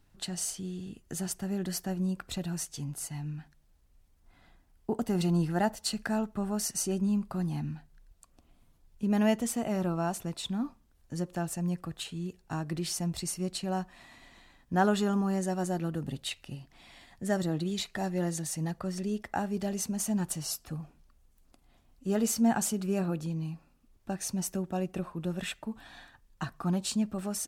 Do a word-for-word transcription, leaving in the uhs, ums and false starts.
Časí zastavil dostavník před hostincem. U otevřených vrat čekal povoz s jedním koněm. Jmenujete se Érová, slečno? Zeptal se mě kočí a když jsem přisvědčila, naložil moje zavazadlo do brčky. Zavřel dvířka, vylezl si na kozlík a vydali jsme se na cestu. Jeli jsme asi dvě hodiny, pak jsme stoupali trochu do vršku a konečně povoz